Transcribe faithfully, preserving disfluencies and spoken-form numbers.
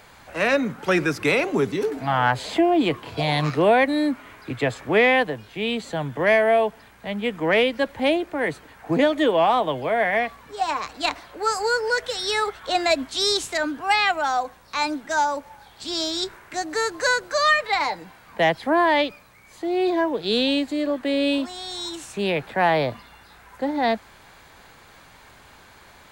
And play this game with you. Aw, sure you can, Gordon. You just wear the G sombrero and you grade the papers. We'll do all the work. Yeah, yeah. We'll, we'll look at you in the G sombrero and go, G Gordon. That's right. See how easy it'll be? Please. Here, try it. Go ahead.